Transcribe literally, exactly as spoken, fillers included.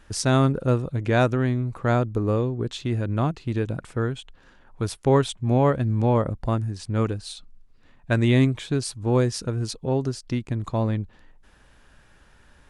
The sound of a gathering crowd below, which he had not heeded at first, was forced more and more upon his notice, and the anxious voice of his oldest deacon calling,